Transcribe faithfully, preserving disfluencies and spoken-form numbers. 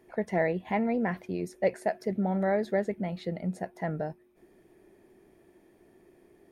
Secretary Henry Matthews accepted Monroe's resignation in September.